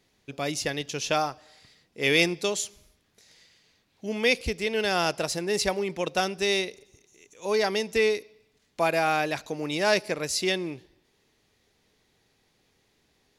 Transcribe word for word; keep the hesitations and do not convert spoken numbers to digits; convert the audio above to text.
el país se han hecho ya eventos. Un mes que tiene una trascendencia muy importante, obviamente, para las comunidades que recién